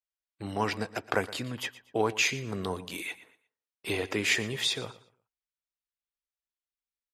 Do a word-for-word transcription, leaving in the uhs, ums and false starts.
можно опрокинуть очень многие. И это еще не все.